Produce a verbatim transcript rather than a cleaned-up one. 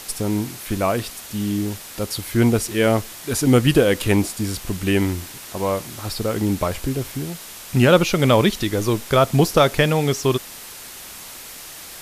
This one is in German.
dann vielleicht, die dazu führen, dass er es immer wieder erkennt, dieses Problem. Aber hast du da irgendwie ein Beispiel dafür? Ja, da bist du schon genau richtig. Also gerade Mustererkennung ist so